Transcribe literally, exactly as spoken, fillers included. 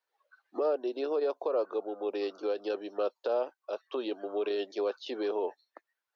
Maniriho yakoraga mu Murenge wa Nyabimata atuye mu Murenge wa Kibeho.